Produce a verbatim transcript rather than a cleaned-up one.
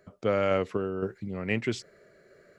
uh, for, you know, an interest